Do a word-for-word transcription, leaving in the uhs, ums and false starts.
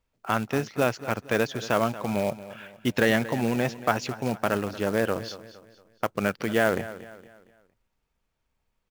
Antes las carteras se usaban como y traían como un espacio como para los llaveros, para poner tu llave.